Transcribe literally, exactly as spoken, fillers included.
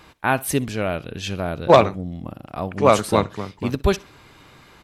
há de sempre gerar, gerar claro. alguma, algum claro, discussão. Claro, claro, claro. E depois,